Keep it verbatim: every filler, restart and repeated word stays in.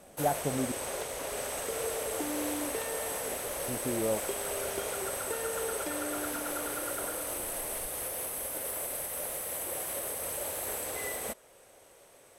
the actual movie. If you will.